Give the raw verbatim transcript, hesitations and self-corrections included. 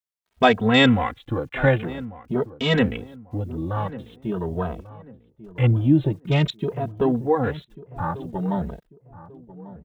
like landmarks to a treasure your enemies would love to steal away and use against you at the worst possible moment.